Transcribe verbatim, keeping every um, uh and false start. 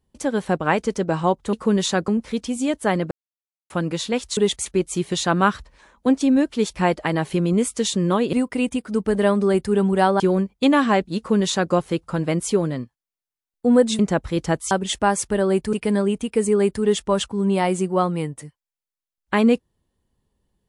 Weitere verbreitete Behauptung Kunishagum kritisiert seine Behauptung von geschlechtsspezifischer Macht und die Möglichkeit einer feministischen Neu-Eu-Kritik do padrão de leitura moral innerhalb ikonischer Gothic-Konventionen. Uma desinterpretação abre espaço para leituras analíticas e leituras pós-coloniais igualmente. Eine